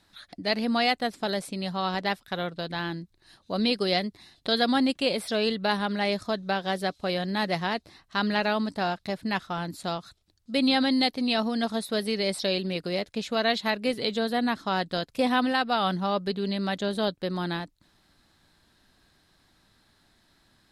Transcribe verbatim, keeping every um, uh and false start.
در حمایت از فلسطینی ها هدف قرار دادند و می گویند تا زمانی که اسرائیل به حمله خود به غزه پایان ندهد حمله را متوقف نخواهند ساخت. بنیامین نتانیاهو نخست وزیر اسرائیل می گوید کشورش هرگز اجازه نخواهد داد که حمله به آنها بدون مجازات بماند.